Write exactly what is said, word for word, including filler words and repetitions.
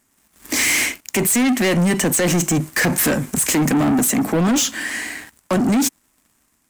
Gezählt werden hier tatsächlich die Köpfe. Das klingt immer ein bisschen komisch. Und nicht